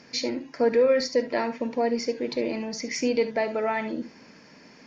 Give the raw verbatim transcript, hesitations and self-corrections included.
Kauduro stood down from party secretary and was succeeded by Barani.